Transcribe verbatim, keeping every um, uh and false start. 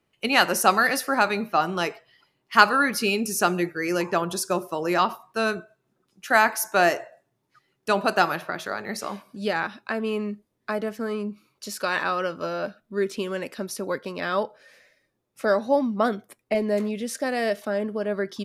And yeah, the summer is for having fun. Like, have a routine to some degree. Like, don't just go fully off the tracks, but don't put that much pressure on yourself. Yeah. I mean, I definitely just got out of a routine when it comes to working out for a whole month. And then you just got to find whatever keeps